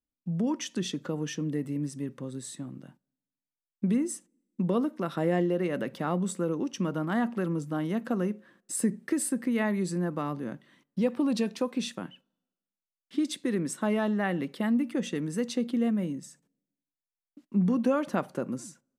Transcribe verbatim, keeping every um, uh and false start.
burç dışı kavuşum dediğimiz bir pozisyonda. Biz balıkla hayallere ya da kabuslara uçmadan ayaklarımızdan yakalayıp sıkı sıkı yeryüzüne bağlıyor. Yapılacak çok iş var. Hiçbirimiz hayallerle kendi köşemize çekilemeyiz. Bu dört haftamız